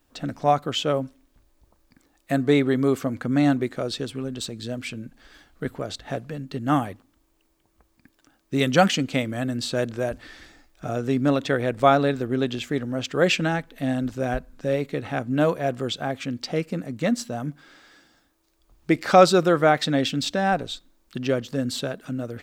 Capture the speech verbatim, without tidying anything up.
ten o'clock or so, and be removed from command because his religious exemption request had been denied. The injunction came in and said that uh, the military had violated the Religious Freedom Restoration Act and that they could have no adverse action taken against them because of their vaccination status. The judge then set another